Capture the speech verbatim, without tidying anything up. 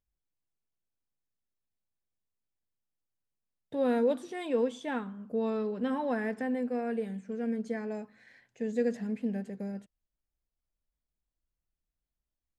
对，我之前有想过，我然后我还在那个脸书上面加了，就是这个产品的这个。